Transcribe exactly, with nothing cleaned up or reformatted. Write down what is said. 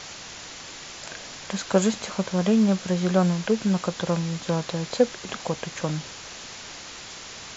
расскажи стихотворение про зеленый дуб на котором золотая цепь или кот ученый